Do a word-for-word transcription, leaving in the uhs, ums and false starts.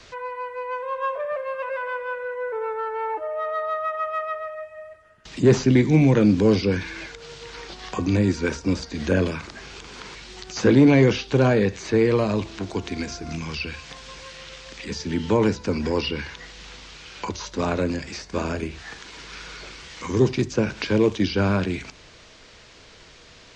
Jesi li umoran, Bože, od neizvesnosti dela? Celina još traje cela, al pukotine se množe. Jesi li bolestan, Bože, od stvaranja i stvari? Vrućica čelo ti žari,